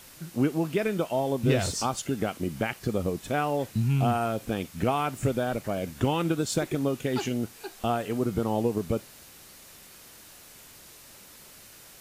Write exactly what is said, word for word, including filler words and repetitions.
We, we'll get into all of this. Yes. Oscar got me back to the hotel. Mm-hmm. Uh, thank God for that. If I had gone to the second location, uh, it would have been all over. But